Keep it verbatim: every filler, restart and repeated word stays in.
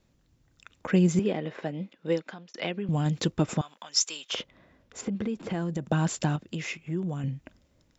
Crazy Elephant welcomes everyone to perform on stage. Simply tell the bar staff if you want.